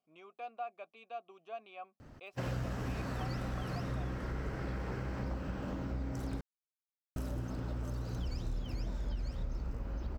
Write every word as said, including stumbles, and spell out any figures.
Newton ਦਾ ਗਤੀ ਦਾ ਦੂਜਾ ਨਿਯਮ ਇਸ